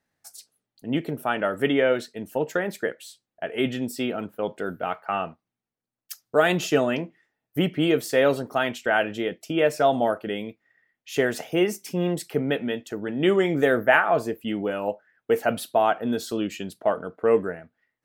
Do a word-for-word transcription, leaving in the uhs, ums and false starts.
And you can find our videos in full transcripts at agency unfiltered dot com. Brian Schilling, V P of Sales and Client Strategy at T S L Marketing, shares his team's commitment to renewing their vows, if you will, with HubSpot and the Solutions Partner Program.